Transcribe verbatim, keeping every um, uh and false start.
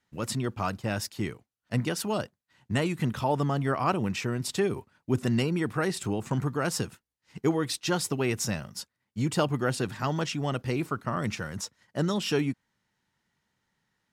what's in your podcast queue. And guess what? Now you can call them on your auto insurance too with the Name Your Price tool from Progressive. It works just the way it sounds. You tell Progressive how much you want to pay for car insurance, and they'll show you.